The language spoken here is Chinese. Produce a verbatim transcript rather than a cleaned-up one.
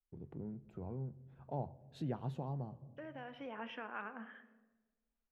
我都不用，主要用，哦，是牙刷吗？对的，是牙刷。